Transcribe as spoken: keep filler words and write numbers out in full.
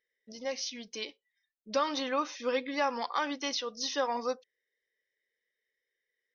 d'inactivité, D'Angelo fut régulièrement invité sur différents opus.